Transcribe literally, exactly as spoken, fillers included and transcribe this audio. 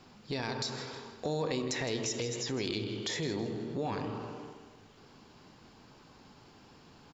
Yet, all it takes is three, two, one.